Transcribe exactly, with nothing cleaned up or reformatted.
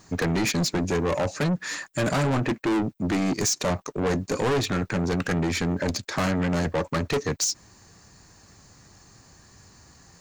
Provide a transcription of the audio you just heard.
conditions which they were offering, and I wanted to be stuck with the original terms and condition at the time when I bought my tickets.